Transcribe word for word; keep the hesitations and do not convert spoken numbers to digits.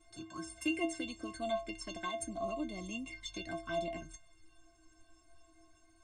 Gib uns Tickets für die Kulturnacht gibt's für dreizehn Euro. Der Link steht auf Radio F.